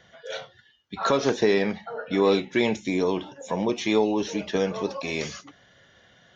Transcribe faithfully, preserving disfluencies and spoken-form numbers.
Because of him, you are a green field from which he always returns with game.